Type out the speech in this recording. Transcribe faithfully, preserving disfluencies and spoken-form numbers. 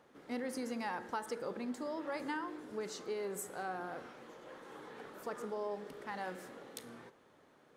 Andrew's using a plastic opening tool right now, which is a flexible kind of